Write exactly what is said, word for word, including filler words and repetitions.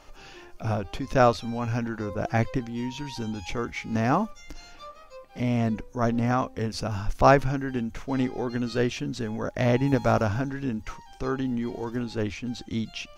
Uh, two thousand one hundred are the active users in the church now. And right now it's uh, five hundred twenty organizations, and we're adding about one hundred thirty new organizations each